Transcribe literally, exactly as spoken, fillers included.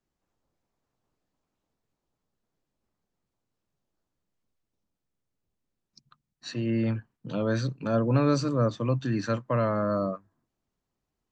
Sí, a veces, algunas veces la suelo utilizar para,